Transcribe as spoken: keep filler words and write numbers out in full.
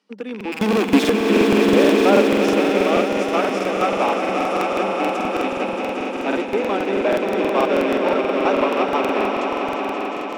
પ્રધાનમંત્રી મોદીનું મિશન અને તે માટે